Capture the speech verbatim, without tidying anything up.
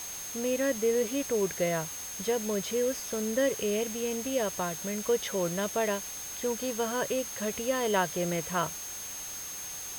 मेरा दिल ही टूट गया जब मुझे उस सुंदर एयरबीएनबी अपार्टमेंट को छोड़ना पड़ा क्योंकि वह एक घटिया इलाके में था।